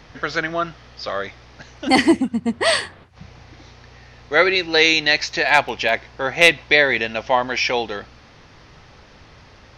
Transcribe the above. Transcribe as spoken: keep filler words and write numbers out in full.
anyone? Sorry. Revity lay next to Applejack, her head buried in the farmer's shoulder.